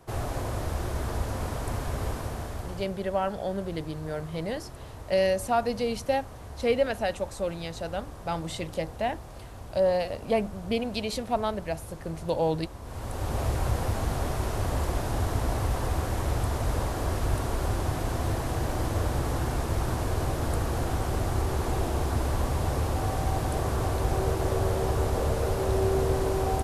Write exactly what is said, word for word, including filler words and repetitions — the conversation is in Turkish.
Diyeceğim biri var mı onu bile bilmiyorum henüz. Ee, sadece işte şeyde mesela çok sorun yaşadım ben bu şirkette. Ee, yani benim girişim falan da biraz sıkıntılı oldu.